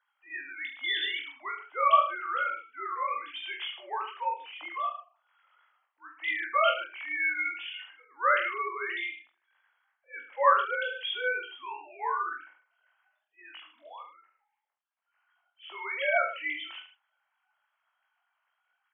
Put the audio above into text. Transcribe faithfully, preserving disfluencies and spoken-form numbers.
In the beginning, with God, it read in Deuteronomy six four, it's called Shema, repeated by the Jews regularly. And part of that says, the Lord is one. So we have Jesus